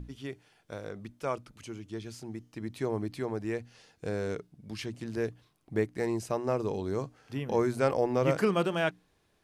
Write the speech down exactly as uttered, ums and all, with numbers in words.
ki e, bitti artık bu çocuk, yaşasın, bitti, bitiyor mu bitiyor mu diye e, bu şekilde bekleyen insanlar da oluyor. Değil mi? O yüzden onlara... Yıkılmadım ayak...